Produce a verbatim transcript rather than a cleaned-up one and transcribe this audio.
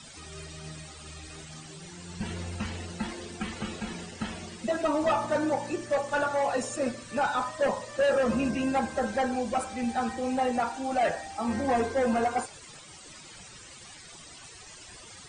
Dan mahawakan mo ito, kala ko ay safe na ako, pero hindi nagtagal mo bas din ang tunay na kulay. Ang buhay ko malakas.